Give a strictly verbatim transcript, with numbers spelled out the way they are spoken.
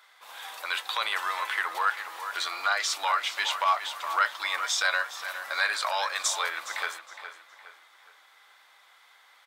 And there's plenty of room up here to work. There's a nice large fish box directly in the center, and that is all insulated because